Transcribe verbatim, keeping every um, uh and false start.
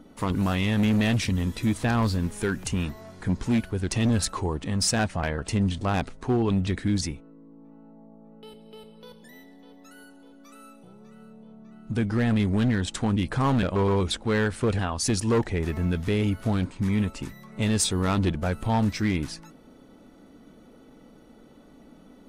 front Miami mansion in two thousand thirteen, complete with a tennis court and sapphire-tinged lap pool and jacuzzi. The Grammy winner's twenty thousand square foot house is located in the Bay Point community, and is surrounded by palm trees.